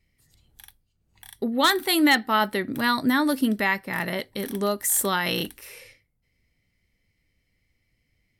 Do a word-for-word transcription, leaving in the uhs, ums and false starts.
one thing that bothered, well, now looking back at it, it looks like